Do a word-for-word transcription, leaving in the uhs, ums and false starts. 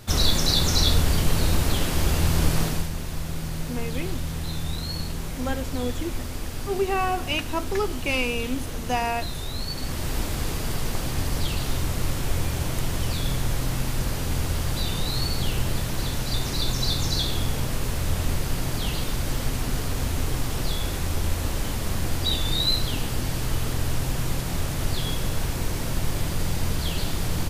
Maybe. Let us know what you think. Well, we have a couple of games that